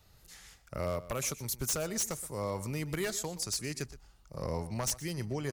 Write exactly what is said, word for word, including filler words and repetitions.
По расчетам специалистов, в ноябре солнце светит в Москве не более